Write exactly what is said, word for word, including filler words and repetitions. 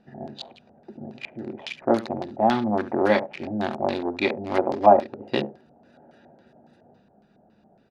We're stroking in a downward direction, that way we're getting where the light would hit.